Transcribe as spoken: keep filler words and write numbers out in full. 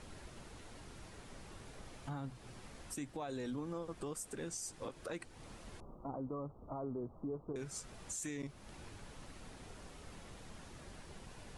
Ah, sí, ¿cuál? ¿El uno, dos, tres? Oh, ay, al dos, al de siete. Sí.